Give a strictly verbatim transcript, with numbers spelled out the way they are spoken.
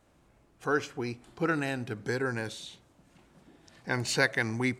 First, we put an end to bitterness. And second, we